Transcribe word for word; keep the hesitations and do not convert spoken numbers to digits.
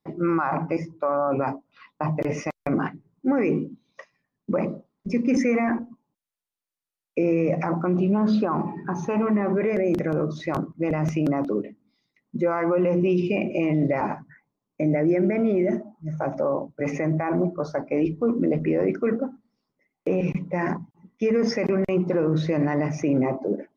martes todas las, las tres semanas. Muy bien. Bueno, yo quisiera eh, a continuación hacer una breve introducción de la asignatura. Yo algo les dije en la, en la bienvenida, me faltó presentarme, cosa que disculpe, les pido disculpas. Esta, quiero hacer una introducción a la asignatura.